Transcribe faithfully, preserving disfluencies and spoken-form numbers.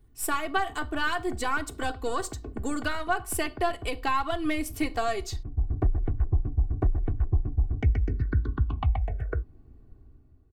Cyber अपराध जांच प्रकोष्ठ गुड़गांवक सेक्टर एकावन में स्थित अछि।